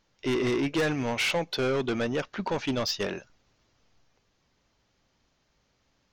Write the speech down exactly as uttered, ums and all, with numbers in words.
et est également chanteur de manière plus confidentielle.